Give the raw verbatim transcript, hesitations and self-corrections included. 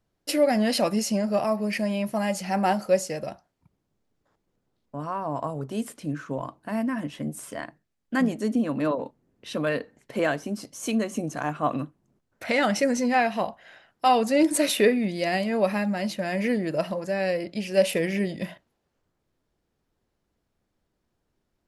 其实我感觉小提琴和二胡声音放在一起还蛮和谐的。哇哦哦，我第一次听说，哎，那很神奇哎。那嗯，你最近有没有什么培养兴趣新的兴趣爱好呢？培养新的兴趣爱好啊，我最近在学语言，因为我还蛮喜欢日语的，我在一直在学日语。